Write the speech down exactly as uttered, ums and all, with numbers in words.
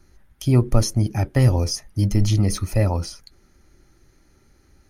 Kio post ni aperos, ni de ĝi ne suferos.